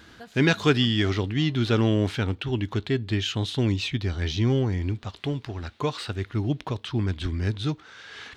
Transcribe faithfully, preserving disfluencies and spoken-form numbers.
Et mercredi, aujourd'hui, nous allons faire un tour du côté des chansons issues des régions et nous partons pour la Corse avec le groupe Corso Mezzo Mezzo